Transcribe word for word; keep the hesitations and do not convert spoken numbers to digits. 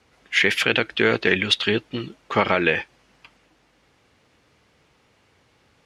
Chefredakteur der Illustrierten Koralle.